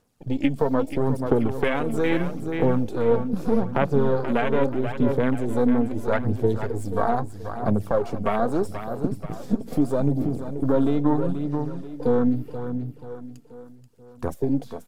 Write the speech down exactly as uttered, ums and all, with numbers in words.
die Informationsquelle Fernsehen und äh, hatte leider durch die Fernsehsendung, ich sage nicht welche es war, eine falsche Basis für seine Überlegungen. Ähm, das sind